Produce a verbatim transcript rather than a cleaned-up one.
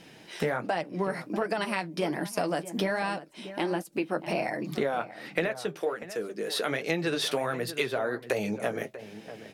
Yeah. But we're we're going to have dinner, so let's gear up and let's be prepared. Yeah, and that's important too. This, I mean, Into the Storm is, is our thing. I mean,